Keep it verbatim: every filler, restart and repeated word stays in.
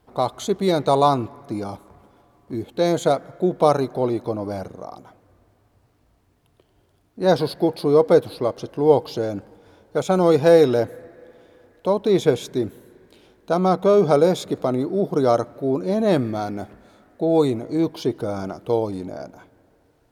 kaksi pientä lanttia, yhteensä kuparikolikon verran. Jeesus kutsui opetuslapset luokseen ja sanoi heille, totisesti tämä köyhä leski pani uhriarkkuun enemmän kuin yksikään toinen.